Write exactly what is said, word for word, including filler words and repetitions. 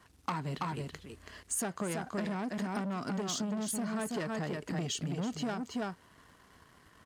Avervik. Szakolja rát, ano dešino se hatja kaj beš minutja,